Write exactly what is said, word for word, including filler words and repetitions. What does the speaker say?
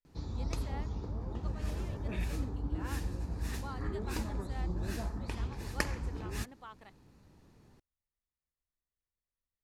என்ன சார் உங்க பையனையும் இங்க தான் இருக்கீங்களா? ரொம்ப அதிக பணம் சார். பேசாம புகார் அளிச்சிடலாமான்னு பாக்குறேன்.